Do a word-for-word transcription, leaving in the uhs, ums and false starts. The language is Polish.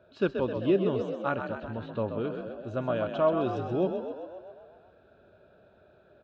Pod jedną z arkad mostowych zamajaczały zwłoki